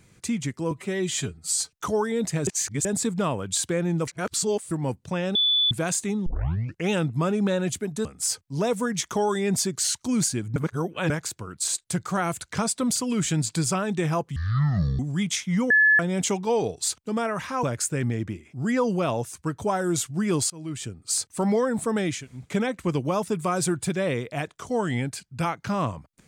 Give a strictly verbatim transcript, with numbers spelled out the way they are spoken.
strategic locations. Corient has extensive knowledge spanning the spectrum of planning, investing, and money management disciplines. Leverage Corient's exclusive and experts to craft custom solutions designed to help you reach your financial goals, no matter how complex they may be. Real wealth requires real solutions. For more information, connect with a wealth advisor today at corient dot com.